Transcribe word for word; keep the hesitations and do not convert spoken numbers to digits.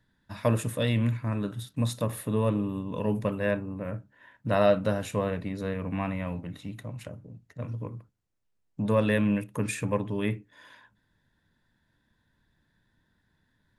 هحاول أشوف أي منحة لدراسة ماستر في دول أوروبا اللي هي ال- اللي على قدها شوية دي، زي رومانيا وبلجيكا ومش عارف إيه الكلام ده كله. الدول اللي هي ما تكونش برضو إيه.